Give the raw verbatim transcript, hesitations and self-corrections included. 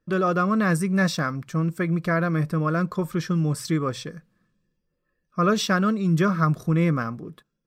دل آدما نزدیک نشم چون فکر میکردم احتمالاً کفرشون مصری باشه. حالا شنون اینجا همخونه من بود.